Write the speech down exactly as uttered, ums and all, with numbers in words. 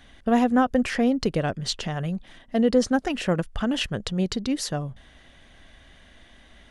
But I have not been trained to get up, Miss Channing, and it is nothing short of punishment to me to do so."